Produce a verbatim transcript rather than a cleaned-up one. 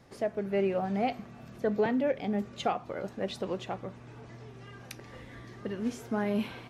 separate video on it. It's a blender and a chopper, vegetable chopper. But at least my